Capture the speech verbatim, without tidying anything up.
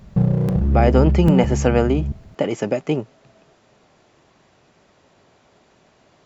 But I don't think necessarily that is a bad thing.